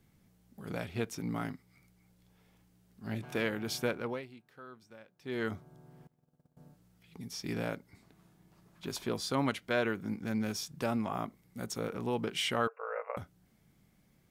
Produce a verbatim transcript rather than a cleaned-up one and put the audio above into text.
where that hits in my, right there, just that, the way he curves that too. You can see that just feels so much better than, than this Dunlop. That's a, a little bit sharper of a